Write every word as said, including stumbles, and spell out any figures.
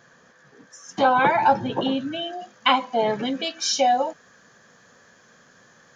Star of the evening at the Olympic show.